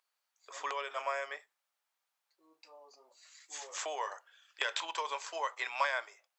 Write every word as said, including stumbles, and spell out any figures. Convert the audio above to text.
The full roll in Miami? two thousand four. Four. Yeah, two thousand four in Miami.